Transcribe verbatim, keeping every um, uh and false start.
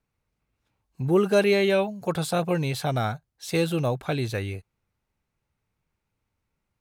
बुल्गारियायाव गथ'साफोरनि साना से जुनआव फालि जायो।